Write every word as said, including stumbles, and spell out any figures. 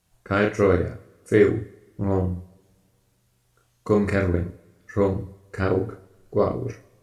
Caerdroea, Fyw, Ngwm. Cwm Cerwyn, Rhwng, Cawg, Gwawr.